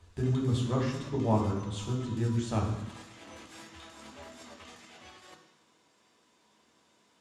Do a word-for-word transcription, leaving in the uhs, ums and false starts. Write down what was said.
Then we must rush into the water and swim to the other side.